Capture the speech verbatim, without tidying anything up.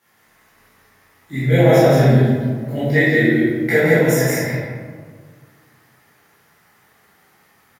Il meurt à Saint-Denis, comté de Kakhamasekse.